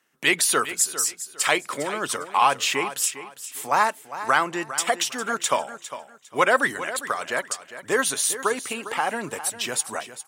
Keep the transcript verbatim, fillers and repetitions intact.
Big surfaces, tight corners or odd shapes, flat, rounded, textured, or tall. Whatever your next project, there's a spray paint pattern that's just right.